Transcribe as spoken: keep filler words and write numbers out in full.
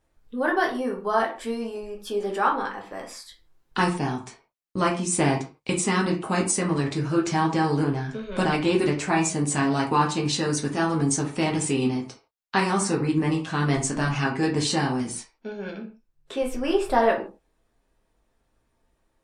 What about you? What drew you to the drama at first? I felt, like you said, it sounded quite similar to Hotel del Luna, mm-hmm. but I gave it a try since I like watching shows with elements of fantasy in it. I also read many comments about how good the show is. Mm-hmm. Because we started...